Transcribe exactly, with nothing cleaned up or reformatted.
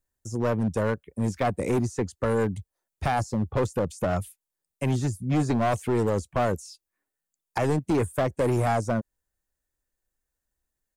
eleven Dirk, and he's got the eighty-six Bird passing post-up stuff, and he's just using all three of those parts. I think the effect that he has on